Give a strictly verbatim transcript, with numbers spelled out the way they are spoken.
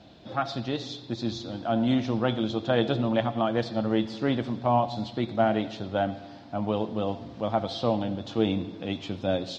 passages. This is unusual. Regulars will tell you it doesn't normally happen like this. I'm going to read three different parts and speak about each of them, and we'll we'll we'll have a song in between each of those.